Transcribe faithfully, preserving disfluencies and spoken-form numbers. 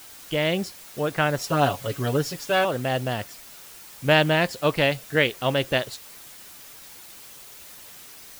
Gangs? What kind of style? Like realistic style or Mad Max? Mad Max? Okay, great. I'll make that.